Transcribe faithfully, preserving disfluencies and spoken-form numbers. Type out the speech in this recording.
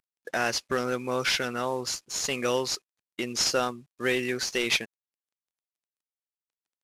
as promotional singles in some radio stations.